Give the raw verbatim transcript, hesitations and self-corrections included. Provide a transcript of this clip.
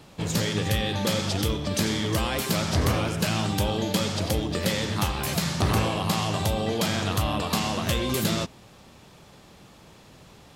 Straight ahead, but you look to your right. Got your eyes down low, but you hold your head high. A holla, holla, ho, and a holla, holla, hey, enough.